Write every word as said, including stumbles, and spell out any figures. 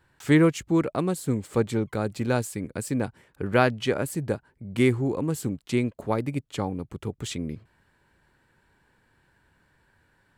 ꯐꯤꯔꯣꯖꯄꯨꯔ ꯑꯃꯁꯨꯡ ꯐꯥꯖꯤꯜꯀꯥ ꯖꯤꯂꯥꯁꯤꯡ ꯑꯁꯤꯅ ꯔꯥꯖ꯭ꯌ ꯑꯁꯤꯗ ꯒꯦꯍꯨ ꯑꯃꯁꯨꯡ ꯆꯦꯡ ꯈ꯭ꯋꯥꯏꯗꯒꯤ ꯆꯥꯎꯅ ꯄꯨꯊꯣꯛꯄꯁꯤꯡꯅꯤ꯫